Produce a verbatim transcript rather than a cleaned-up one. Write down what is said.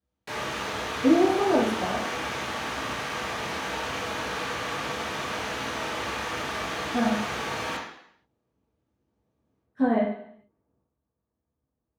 えー、そうなんですか？はい。はい。